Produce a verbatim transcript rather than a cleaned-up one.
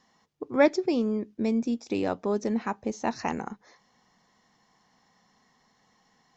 Rydw i'n mynd i drio bod yn hapus â heno.